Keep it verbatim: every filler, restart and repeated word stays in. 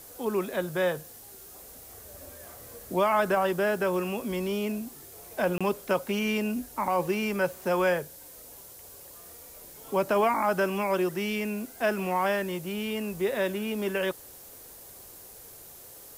أولو الألباب، وعد عباده المؤمنين المتقين عظيم الثواب، وتوعد المعرضين المعاندين بأليم العقاب.